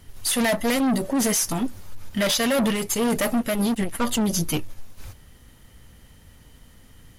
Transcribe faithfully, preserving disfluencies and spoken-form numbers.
Sur la plaine de Khouzestan, la chaleur de l'été est accompagnée d'une forte humidité.